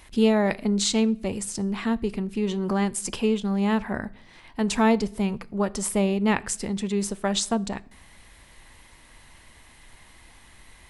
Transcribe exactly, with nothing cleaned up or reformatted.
Pierre, in shamefaced and happy confusion, glanced occasionally at her, and tried to think what to say next to introduce a fresh subject.